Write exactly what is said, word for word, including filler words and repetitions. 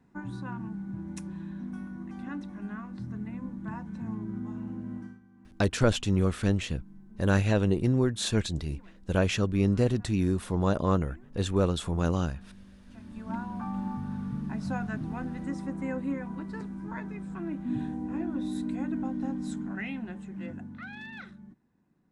There's, um, I can't pronounce the name Batum. I trust in your friendship, and I have an inward certainty that I shall be indebted to you for my honor as well as for my life. Check you out. I saw that one with this video here, which is pretty funny. I was scared about that scream that you did.